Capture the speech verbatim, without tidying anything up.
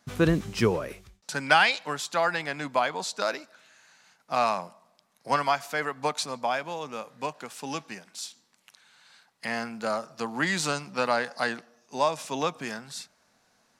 Confident joy. Tonight, we're starting a new Bible study. Uh, one of my favorite books in the Bible, the book of Philippians. And uh, the reason that I, I love Philippians